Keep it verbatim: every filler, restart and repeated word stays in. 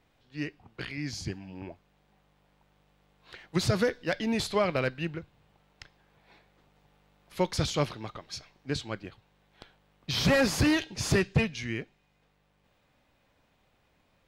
Dieu, brise-moi. Vous savez, il y a une histoire dans la Bible. Il faut que ça soit vraiment comme ça. Laisse-moi dire. Jésus, c'était Dieu.